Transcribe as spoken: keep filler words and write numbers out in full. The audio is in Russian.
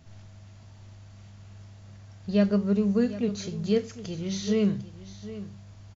я говорю выключить детский режим